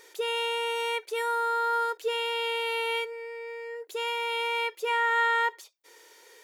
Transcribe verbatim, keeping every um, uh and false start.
偏偏偏偏偏